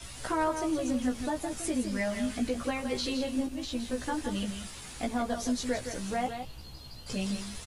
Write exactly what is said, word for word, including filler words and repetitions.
Carlton was in her pleasant sitting room and declared that she had been wishing for company, and held up some strips of red ting.